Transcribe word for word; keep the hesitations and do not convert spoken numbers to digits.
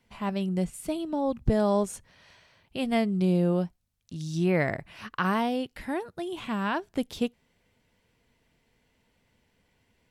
having the same old bills in a new year. I currently have the Kick